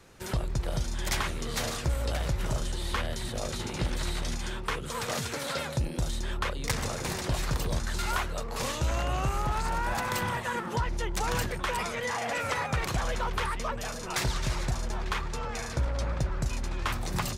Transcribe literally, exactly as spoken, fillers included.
Fucked up, niggas acting flat, cause it's sad, saucy, innocent. Who the fuck protecting us while you fucking fuck along? Cause I got questions. I got a question! Why was the question that is happening? Can we go back on everything?